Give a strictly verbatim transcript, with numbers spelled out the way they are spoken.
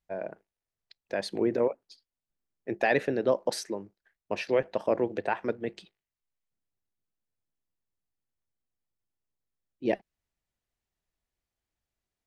بتاع اسمه ايه دوت. انت عارف ان ده اصلا مشروع التخرج بتاع احمد مكي؟ يعني